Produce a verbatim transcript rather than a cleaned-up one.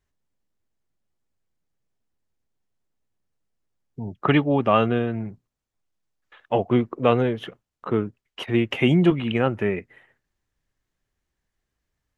음, 그리고 나는, 어, 그, 나는 그, 개, 개인적이긴 한데,